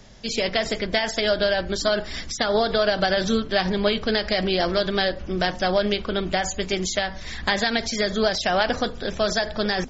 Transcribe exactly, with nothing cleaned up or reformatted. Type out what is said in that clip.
کسی که درس یاد داره مثال سواد داره برای زود راهنمایی کنه که می اولاد ما بر توان میکنم درس بدینشه از همه چیز از او از شوهر خود حفاظت کنه.